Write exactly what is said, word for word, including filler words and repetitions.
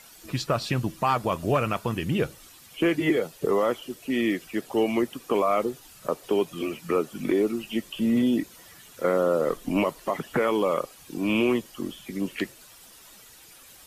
que está sendo pago agora na pandemia? Seria. Eu acho que ficou muito claro a todos os brasileiros de que uh, uma parcela muito significativa